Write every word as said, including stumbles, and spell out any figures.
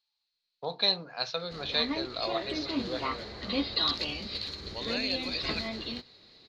ممكن أسبب مشاكل أو أحس إني وِحِش. والله هي الواحد